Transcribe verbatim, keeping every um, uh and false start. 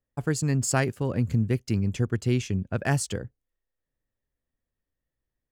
offers an insightful and convicting interpretation of Esther.